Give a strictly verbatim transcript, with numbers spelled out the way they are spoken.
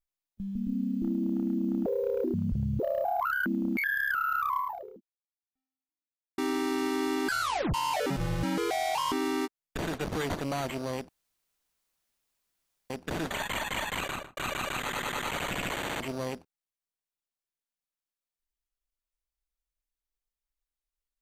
This is the place to modulate. This is modulate.